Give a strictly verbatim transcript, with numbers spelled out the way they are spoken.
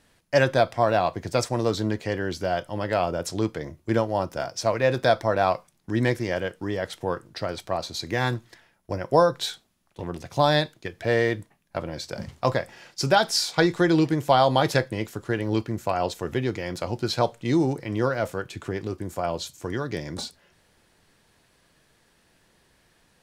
edit that part out, because that's one of those indicators that, oh my God, that's looping. We don't want that. So I would edit that part out, remake the edit, re-export, try this process again. When it worked, deliver to the client, get paid, have a nice day. Okay, so that's how you create a looping file, my technique for creating looping files for video games. I hope this helped you in your effort to create looping files for your games.